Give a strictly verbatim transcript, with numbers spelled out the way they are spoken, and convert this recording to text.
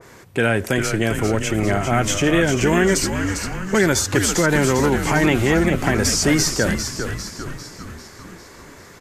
G'day, thanks again for watching uh, Art Studio and joining us. We're going to skip straight into a little painting here. We're going to paint a seascape.